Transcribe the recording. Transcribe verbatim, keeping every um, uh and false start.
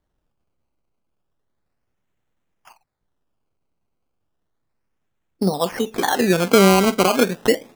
No, sí, claro, yo no te voy a esperar porque usted